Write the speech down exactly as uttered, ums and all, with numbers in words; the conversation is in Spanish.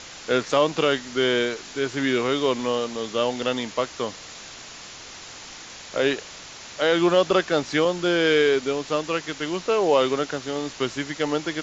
el soundtrack de, de ese videojuego no, nos da un gran impacto. ¿Hay, ¿hay alguna otra canción de, de un soundtrack que te gusta o alguna canción específicamente que